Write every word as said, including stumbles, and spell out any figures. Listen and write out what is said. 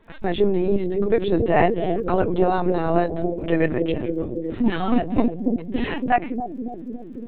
snažím nejít jakoby přes den, ale udělám nálet v devět večer. Nálet. Tak